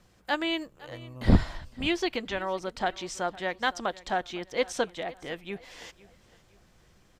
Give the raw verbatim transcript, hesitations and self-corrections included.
I mean, I mean music in general is a touchy subject. Not so much touchy, it's it's subjective. You